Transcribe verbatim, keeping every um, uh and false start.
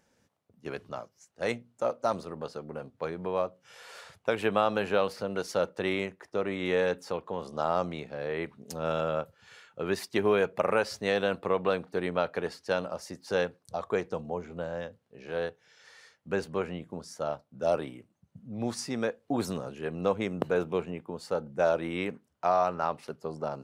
devätnásť. Hej? Tam zhruba sa budem pohybovať. Takže máme žal sedemdesiattri, ktorý je celkom známy. Hej? Vystihuje presne jeden problém, ktorý má kresťan, a sice, ako je to možné, že bezbožníkom sa darí. Musíme uznať, že mnohým bezbožníkom sa darí a nám se to zdá